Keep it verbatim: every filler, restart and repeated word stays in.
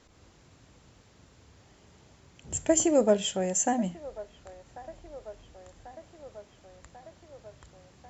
спасибо большое сами